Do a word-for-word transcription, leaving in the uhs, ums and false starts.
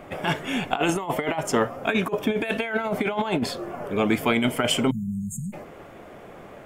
That is no fair, that, sir. I'll go up to my bed there now if you don't mind. I'm going to be fine and fresh with them.